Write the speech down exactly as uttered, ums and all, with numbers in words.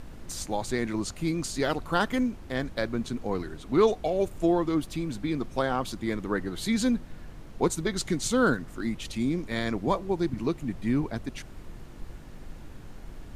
It's Los Angeles Kings, Seattle Kraken, and Edmonton Oilers. Will all four of those teams be in the playoffs at the end of the regular season? What's the biggest concern for each team, and what will they be looking to do at the